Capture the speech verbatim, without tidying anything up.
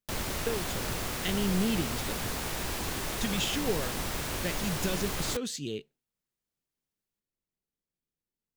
filter any meetings with him to be sure that he doesn't associate